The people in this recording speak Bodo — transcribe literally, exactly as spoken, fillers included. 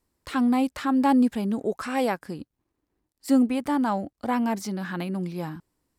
थांनाय थाम दाननिफ्रायनो अखा हायाखै। जों बे दानाव रां आर्जिनो हानाय नंलिया।